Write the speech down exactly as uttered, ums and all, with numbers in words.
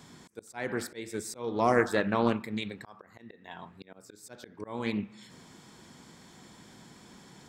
the cyberspace is so large that no one can even comprehend it now. You know, it's just such a growing